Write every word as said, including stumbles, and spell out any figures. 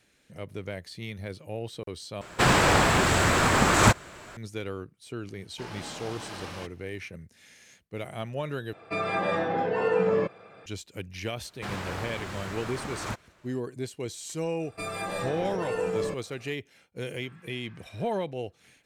of the vaccine has also some things that are certainly certainly sources of motivation. But I'm wondering if just adjusting in their head and going, well, this was we were this was so horrible. This was such a a, a horrible